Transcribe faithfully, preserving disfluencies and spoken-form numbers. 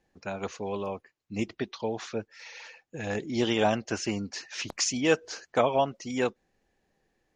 dieser Vorlage nicht betroffen. Äh, ihre Renten sind fixiert, garantiert.